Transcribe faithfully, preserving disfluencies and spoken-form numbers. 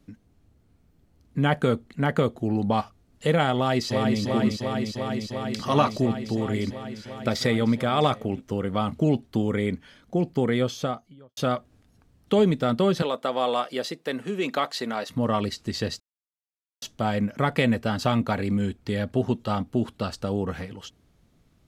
näkö, näkökulma eräänlaiseen niin kuin alakulttuuriin, tai se ei ole mikään alakulttuuri, vaan kulttuuriin, kulttuuri, jossa, jossa toimitaan toisella tavalla ja sitten hyvin kaksinaismoralistisesti päin rakennetaan sankarimyyttiä ja puhutaan puhtaasta urheilusta.